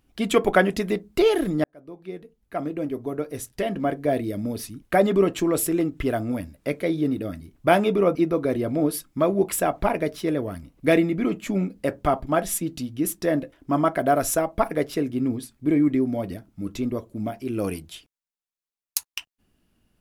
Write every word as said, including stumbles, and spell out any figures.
Kichopo kanyo tidhi tir nyaka dhoged kama idonjo godo e stand mar gari ya mosi. Kanyo ibiro chulo siling piero ang'wen eka yien idonji. Bang'e ibiro idho gari ya mos mawuok saa apar gachiel e wang'e. Gari ni biro chung' e pap mar City gi stand ma Makadara saa apar gachiel gi nus biro yudi umoja Mutindwa kuma ilore ji.